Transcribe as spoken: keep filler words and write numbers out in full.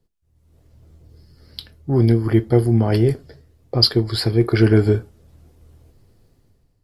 Vous ne voulez pas vous marier parce que vous savez que je le veux.